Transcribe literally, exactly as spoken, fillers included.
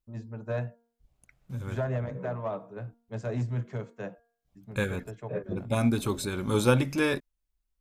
İzmir'de evet. Güzel yemekler vardı. Mesela İzmir köfte. İzmir evet. köfte çok güzel. Ben de çok severim. Özellikle